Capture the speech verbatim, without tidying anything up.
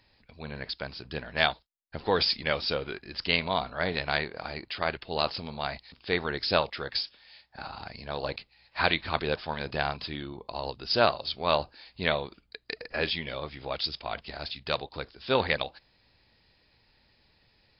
win an expensive dinner. Now, of course, you know, so the, it's game on, right? And I, I try to pull out some of my favorite Excel tricks, uh, you know, like how do you copy that formula down to all of the cells? Well, you know, as you know, if you've watched this podcast, you double click the fill handle.